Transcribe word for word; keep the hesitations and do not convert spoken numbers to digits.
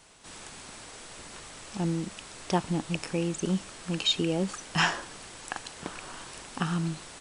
I'm definitely crazy, like she is. um,